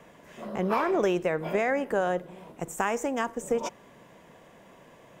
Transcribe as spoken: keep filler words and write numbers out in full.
And normally they're very good at sizing up a situation